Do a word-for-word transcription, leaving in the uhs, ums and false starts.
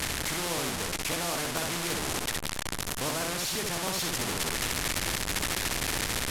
فروید کنار بقیه بود با بررسی تماس تلفنی